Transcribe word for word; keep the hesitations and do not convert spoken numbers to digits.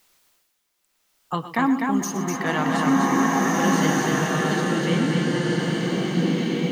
El camp on s'ubicarà el Centur presenta desnivell.